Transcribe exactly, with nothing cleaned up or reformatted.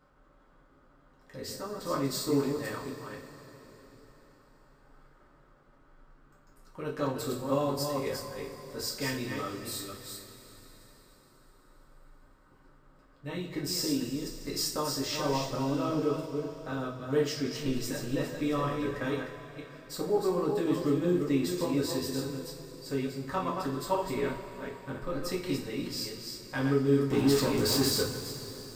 Okay, start to uninstall it now. I'm going to go on to advanced here for scanning modes. Now you can see it's starting to show up a load of um, registry keys that are left behind, okay? So what we want to do is remove these from the system. So you can come up to the top here and put a tick in these and remove these from the system.